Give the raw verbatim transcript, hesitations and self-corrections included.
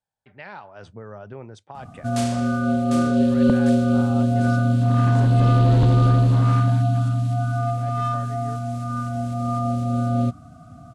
now as we're uh, doing this podcast. We'll be right back uh, in a second.